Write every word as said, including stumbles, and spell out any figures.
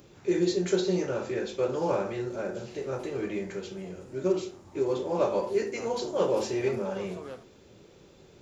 if it's interesting enough, yes, but no lah, I mean I nothing nothing really interests me ah because it was all about it it was all about saving money